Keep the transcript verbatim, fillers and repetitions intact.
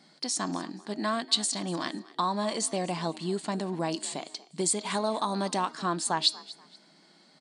to someone, but not just anyone. Alma is there to help you find the right fit. Visit hello alma dot com slash